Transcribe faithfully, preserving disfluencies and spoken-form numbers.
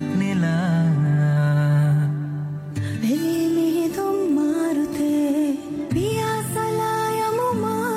nila.